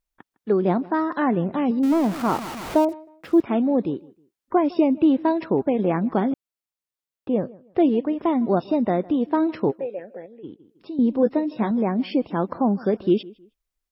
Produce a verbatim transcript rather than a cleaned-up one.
鲁良发二零二一问号三出台目的：冠县地方储备粮管理定，对于规范我县的地方储备粮管理，进一步增强粮食调控和提